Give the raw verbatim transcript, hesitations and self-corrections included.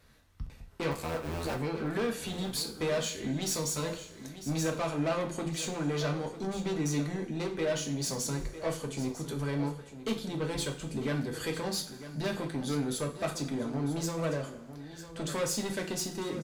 Et enfin, nous avons le Philips P H huit cent cinq. Mis à part la reproduction légèrement inhibée des aigus, les P H huit cent cinq offrent une écoute vraiment équilibrée sur toutes les gammes de fréquences, bien qu'aucune zone ne soit particulièrement mise en valeur. Toutefois, si l'efficacité